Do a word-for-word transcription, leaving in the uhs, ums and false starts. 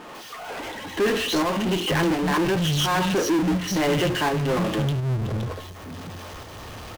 Bülsdorf liegt an der Landesstraße Übelsfelde-Calwörde.